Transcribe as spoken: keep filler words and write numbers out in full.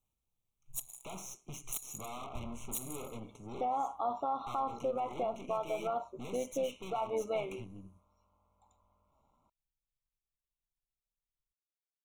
Das ist zwar ein früher Entwurf, there also house director for the most British Rally Win.